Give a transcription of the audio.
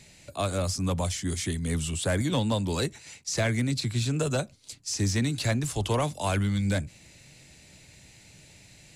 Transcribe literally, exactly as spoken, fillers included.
aslında başlıyor şey mevzu serginin, ondan dolayı serginin çıkışında da Sezen'in kendi fotoğraf albümünden